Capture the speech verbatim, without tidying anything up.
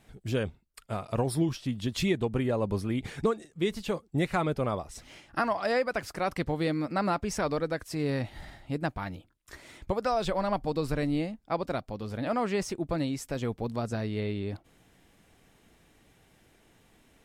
že rozlúštiť, že či je dobrý alebo zlý. No viete čo, necháme to na vás. Áno, a ja iba tak v skrátke poviem, nám napísala do redakcie jedna pani. Povedala, že ona má podozrenie, alebo teda podozrenie, ona už je si úplne istá, že ju podvádza jej